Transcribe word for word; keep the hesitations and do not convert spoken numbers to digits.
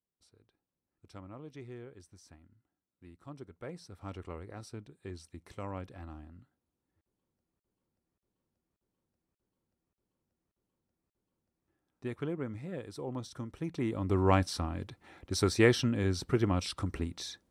acid. The terminology here is the same. The conjugate base of hydrochloric acid is the chloride anion. The equilibrium here is almost completely on the right side. Dissociation is pretty much complete.